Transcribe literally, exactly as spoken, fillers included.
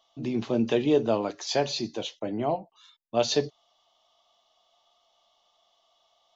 d'infanteria de l'exèrcit espanyol va ser